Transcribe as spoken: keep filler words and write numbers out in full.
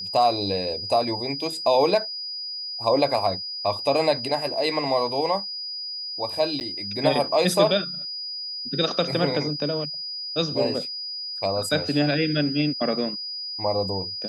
بتاع ال... بتاع اليوفنتوس، او اقول لك، هقول لك على حاجه، هختار انا الجناح الايمن مارادونا، واخلي الجناح ماشي، اسكت الايسر. بقى. انت كده اخترت مركز انت الاول. اصبر بقى. ماشي، خلاص اخترت ماشي. الجناح الايمن مين؟ مارادونا. مارادونا.